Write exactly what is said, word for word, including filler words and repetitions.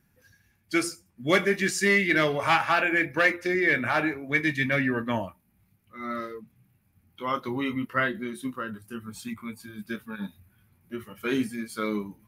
just what did you see? You know, how, how did it break to you, and how did when did you know you were gone? Uh, throughout the week, we practiced. We practiced different sequences, different different phases. So